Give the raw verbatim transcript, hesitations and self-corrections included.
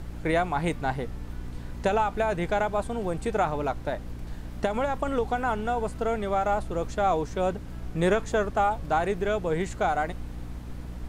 क्रिया माहीत नाही, त्याला आपल्या अधिकारापासून वंचित राहावं लागतंय। त्यामुळे आपण लोकांना अन्न, वस्त्र, निवारा, सुरक्षा, औषध, निरक्षरता, दारिद्र्य, बहिष्कार आणि